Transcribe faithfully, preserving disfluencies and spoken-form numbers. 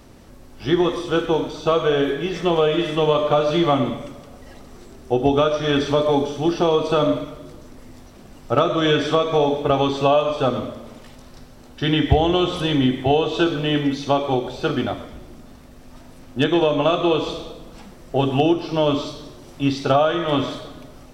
Život svetog Save iznova i iznova kazivan obogaćuje svakog slušaoca, raduje svakog pravoslavca, čini ponosnim i posebnim svakog Srbina. Njegova mladost, odlučnost, istrajnost,